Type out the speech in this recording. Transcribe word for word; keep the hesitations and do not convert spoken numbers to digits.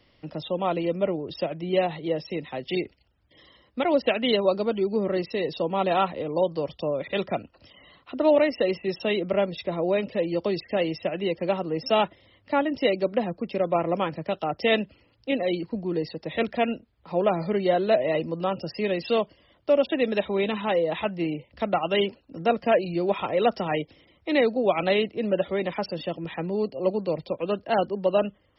Soomaaliya Marwo Sacdiya Yaasiin Xaaji. Marwo Sacdiya waa gabadhii ugu horeysay ee Soomaali ah ee loo doorto xilkan. Haddaba waraysi ay siisay barnaamijka haweenka iyo qoyska ay Sacdiya kaga hadlaysaa kaalintii ay gabdhaha ku jira baarlamaanka ka qaateen in ay ku guuleysato xilkan, howlaha hor yaalla ee ay mudnaanta siinayso, doorashadii madaxweynaha ee axadii ka dhacday dalka iyo waxa ay la tahay inay ugu wacnayd in madaxweyne Xasan Sheekh Maxamuud lagu doorto codad aad u badan